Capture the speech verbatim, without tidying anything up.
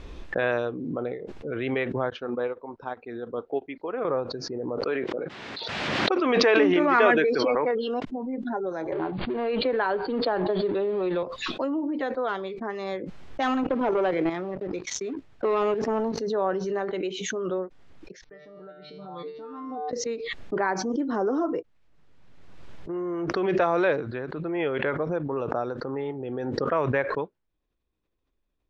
মানে remake version বা এরকম থাকে যে বা কপি করে ওরা হচ্ছে সিনেমা তৈরি করে। তো তুমি চাইলে হিন্দিটাও দেখতে পারো। একটা রিমেক মুভি ভালো লাগে না, ওই যে লাল সিং চাড্ডা যে বের হইলো ওই মুভিটা তো আমির খানের তেমন একটা ভালো লাগে না, আমি ওটা দেখছি। তো আমার কাছে মনে হচ্ছে যে অরিজিনালটা বেশি সুন্দর, এক্সপ্রেশন গুলো বেশি ভালো। তো আমি ভাবতেছি গাজনি কি ভালো হবে। হুম তুমি তাহলে যেহেতু তুমি ওইটার কথাই বললা, তাহলে তুমি মেমেন্টোটাও দেখো।